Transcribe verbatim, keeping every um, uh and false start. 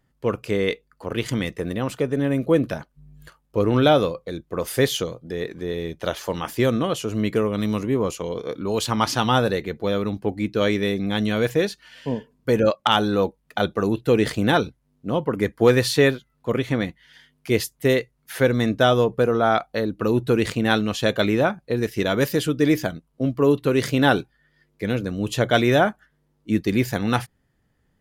porque, corrígeme, tendríamos que tener en cuenta, por un lado, el proceso de, de transformación, ¿no? Esos microorganismos vivos, o luego esa masa madre que puede haber un poquito ahí de engaño a veces, mm. pero a lo, al producto original, ¿no? Porque puede ser, corrígeme, que esté fermentado, pero la, el producto original no sea calidad. Es decir, a veces utilizan un producto original que no es de mucha calidad y utilizan una